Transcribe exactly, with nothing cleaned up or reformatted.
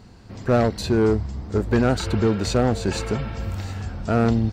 Proud to have been asked to build the sound system, and